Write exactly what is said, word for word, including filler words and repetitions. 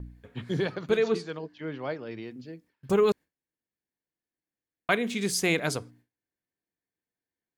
Yeah, but, but it was she's an old Jewish white lady, isn't she? But it was. Why didn't you just say it as a